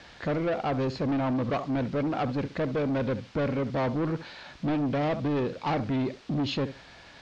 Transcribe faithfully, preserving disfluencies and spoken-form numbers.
كر أب سمينا مبرق ملبرن أبزر كب مدبر بابور من دا بعربي مشت